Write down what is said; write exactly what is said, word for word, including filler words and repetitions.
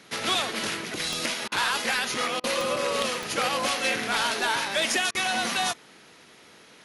I've got trouble, trouble in my life. Hey,